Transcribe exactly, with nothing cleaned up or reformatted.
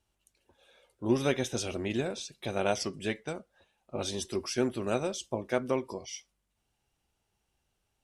L'ús d'aquestes armilles quedarà subjecte a les instruccions donades pel cap del cos.